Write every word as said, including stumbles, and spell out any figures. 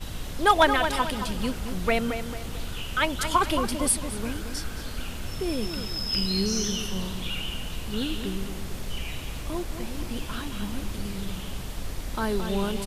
No, I'm not talking to you, Grim. I'm talking to this great, big, beautiful Ruby. Oh, baby, I want you. I want